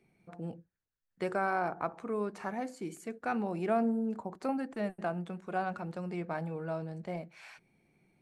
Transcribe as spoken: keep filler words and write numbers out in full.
공- 내가 앞으로 잘 할 수 있을까? 뭐 이런 걱정들 때문에 나는 좀 불안한 감정들이 많이 올라오는데